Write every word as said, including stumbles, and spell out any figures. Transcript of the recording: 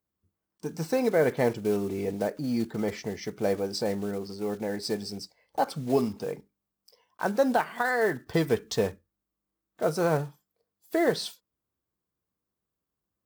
the, the thing about accountability and that E U commissioners should play by the same rules as ordinary citizens, that's one thing. And then the hard pivot to, because a fierce